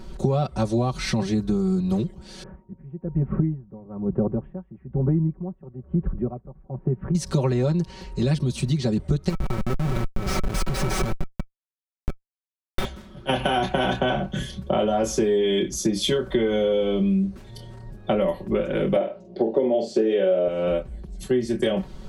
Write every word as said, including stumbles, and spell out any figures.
Pourquoi avoir changé de nom ? Et puis j'ai tapé Freeze dans un moteur de recherche et je suis tombé uniquement sur des titres du rappeur français Freeze Corleone. Et là, je me suis dit que j'avais peut-être... Est-ce que c'est ça ? Voilà, c'est, c'est sûr que... Alors, bah, bah, pour commencer, euh, Freeze était un